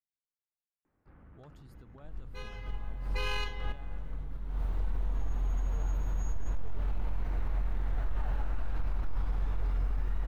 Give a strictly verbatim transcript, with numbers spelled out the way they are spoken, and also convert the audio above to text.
What is the weather forecast?